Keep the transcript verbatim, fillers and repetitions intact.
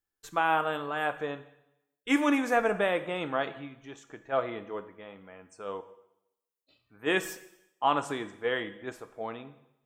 smiling, laughing. Even when he was having a bad game, right, he just could tell he enjoyed the game, man. So this, honestly, is very disappointing